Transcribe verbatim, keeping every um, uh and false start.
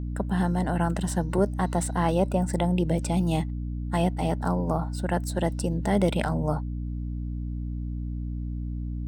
kepahaman orang tersebut atas ayat yang sedang dibacanya, ayat-ayat Allah, surat-surat cinta dari Allah.